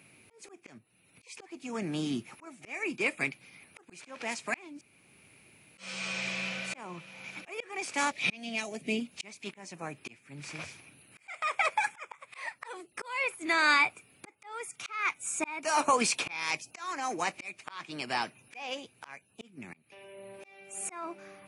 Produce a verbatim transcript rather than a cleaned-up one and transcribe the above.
with them. Just look at you and me. We're very different, but we're still best friends. So, are you going to stop hanging out with me just because of our differences? Of course not. But those cats said... Those cats don't know what they're talking about. They are ignorant. So,